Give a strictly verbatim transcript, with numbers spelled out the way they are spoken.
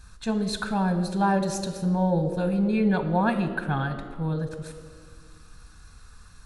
Johnny's cry was loudest of them all, though he knew not why he cried, poor little